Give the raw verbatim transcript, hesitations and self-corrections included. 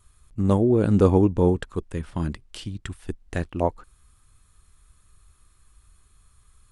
Nowhere in the whole boat could they find a key to fit that lock.